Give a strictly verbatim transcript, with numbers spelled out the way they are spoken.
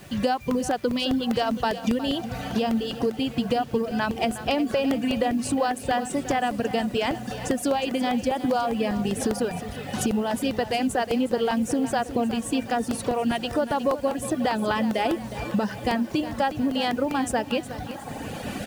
tiga puluh satu Mei hingga empat Juni yang diikuti tiga puluh enam S M P negeri dan swasta secara bergantian sesuai dengan jadwal yang disusun. Simulasi P T M saat ini berlangsung saat kondisi kasus corona di Kota Bogor sedang landai, bahkan tingkat hunian rumah sakit